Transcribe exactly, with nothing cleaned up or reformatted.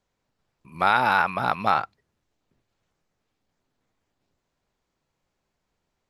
まあまあまあ、